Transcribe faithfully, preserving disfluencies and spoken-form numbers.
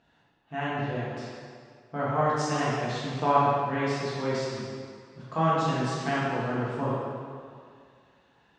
And yet her heart sank as she thought of Grace's wasted, of conscience trampled underfoot.